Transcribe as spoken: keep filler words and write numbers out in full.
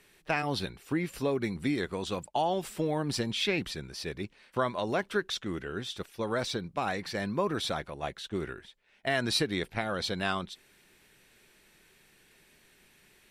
Thousand free-floating vehicles of all forms and shapes in the city, from electric scooters to fluorescent bikes and motorcycle-like scooters. And the city of Paris announced